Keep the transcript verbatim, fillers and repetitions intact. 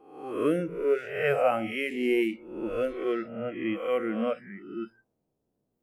Sfântul Evangheliei, Sfântul Mântuitorul nostru Iisus